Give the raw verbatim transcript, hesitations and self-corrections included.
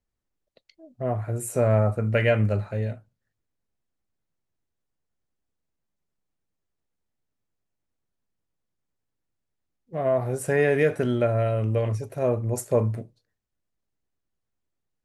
اه، حاسسها هتبقى جامدة الحقيقة. اه، حاسسها هي ديت اللي لو نسيتها الوصفة هتبوظ.